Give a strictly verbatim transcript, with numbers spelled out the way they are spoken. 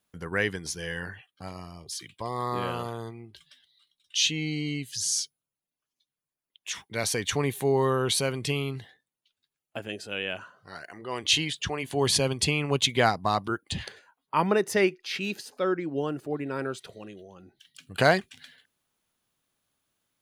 the Ravens there. Uh, let's see, Bond, yeah. Chiefs. Did I say twenty-four seventeen? I think so, yeah. All right, I'm going Chiefs twenty-four seventeen. What you got, Bobbert? I'm going to take Chiefs thirty-one, forty-niners twenty-one. Okay.